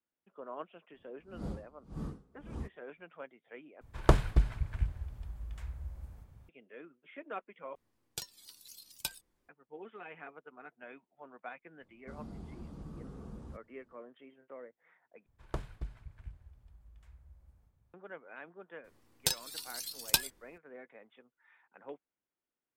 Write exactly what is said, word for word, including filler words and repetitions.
It's gone on since two thousand eleven. This is two thousand twenty-three. We can do. We should not be talking. A proposal I have at the minute now, when we're back in the deer hunting season again, or deer calling season, sorry. I, I'm gonna, I'm going to get on to Parks and Wildlife, bring it to their attention, and hope